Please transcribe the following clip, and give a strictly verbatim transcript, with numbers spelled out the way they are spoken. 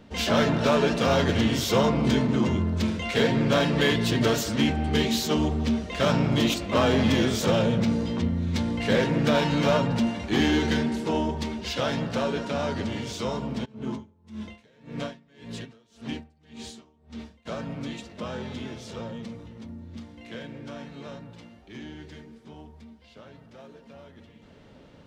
Scheint alle Tage die Sonne nur, kenn ein Mädchen, das liebt mich so, kann nicht bei ihr sein. Kenn ein Land irgendwo, scheint alle Tage die Sonne nur, kenn ein Mädchen, das liebt mich so, kann nicht bei ihr sein. Kenn ein Land irgendwo, scheint alle Tage die